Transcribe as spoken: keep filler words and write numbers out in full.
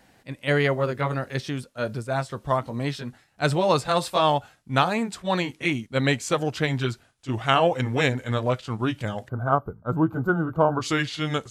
an area where the governor issues a disaster proclamation, as well as House File nine twenty-eight that makes several changes to how and when an election recount can happen. As we continue the conversation,